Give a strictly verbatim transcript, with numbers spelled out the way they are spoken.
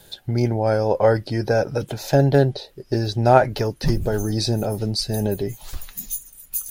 meanwhile, argue that the defendant is not guilty by reason of insanity.